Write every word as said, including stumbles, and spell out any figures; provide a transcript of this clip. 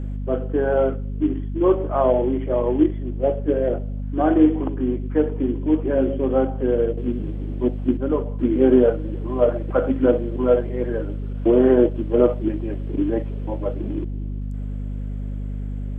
But uh, it's not our wish. Our wish is that uh, money could be kept in good hands so that uh, we would develop the areas, rural, particularly rural areas, where development is related to poverty.